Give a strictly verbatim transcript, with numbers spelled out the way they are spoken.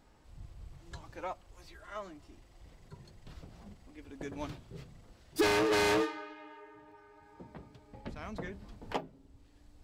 Lock it up with your Allen key. We'll give it a good one. Sounds good.